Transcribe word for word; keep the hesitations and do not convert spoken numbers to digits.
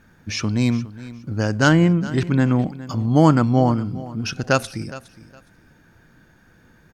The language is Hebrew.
שונים, ועדיין יש בינינו המון המון, כמו שכתבתי,